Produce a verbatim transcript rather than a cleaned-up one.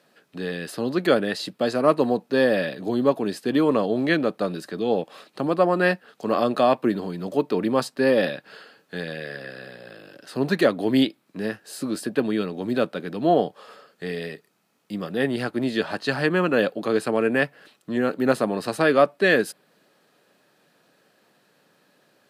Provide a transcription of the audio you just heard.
でその時はね失敗したなと思ってゴミ箱に捨てるような音源だったんですけど、たまたまねこのアンカーアプリの方に残っておりまして、えー、その時はゴミねすぐ捨ててもいいようなゴミだったけども、えー、今ねにひゃくにじゅうはちはいめまでおかげさまでね皆様の支えがあって